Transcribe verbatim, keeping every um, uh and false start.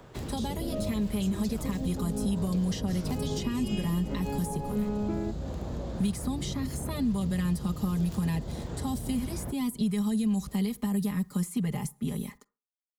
تا برای کمپین‌های تبلیغاتی با مشارکت چند برند عکاسی کند. ویکسوم شخصاً با برندها کار می‌کند تا فهرستی از ایده‌های مختلف برای عکاسی به دست بیاید.